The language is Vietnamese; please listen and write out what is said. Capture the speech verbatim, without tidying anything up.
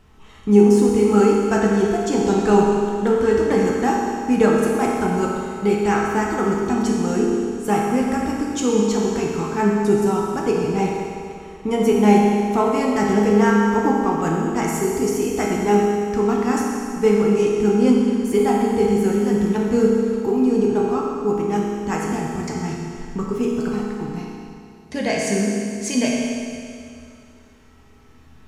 Những xu thế mới và tầm nhìn phát triển toàn cầu, đồng thời thúc đẩy hợp tác, huy động sức mạnh tổng hợp để tạo ra các động lực tăng trưởng mới, giải quyết các thách thức chung trong bối cảnh khó khăn, rủi ro, bất định hiện nay. Nhân dịp này, phóng viên Đài Tiếng nói Việt Nam có cuộc phỏng vấn Đại sứ Thụy Sĩ tại Việt Nam Thomas Gass về hội nghị thường niên Diễn đàn Kinh tế Thế giới lần thứ năm mươi tư cũng như những đóng góp của Việt Nam tại diễn đàn quan trọng này. Mời quý vị và các bạn cùng nghe. Thưa đại sứ, xin đại